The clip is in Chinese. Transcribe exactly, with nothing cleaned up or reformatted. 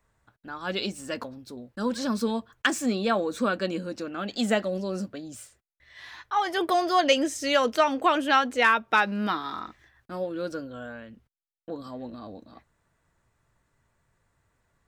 然后他就一直在工作，然后我就想说，啊，是你要我出来跟你喝酒，然后你一直在工作是什么意思？啊，我就工作临时有状况需要加班嘛，然后我就整个人问号问号问号。